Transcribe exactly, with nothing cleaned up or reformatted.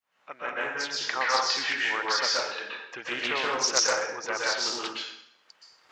Amendments to the Constitution were accepted. The veto of the Senate was absolute.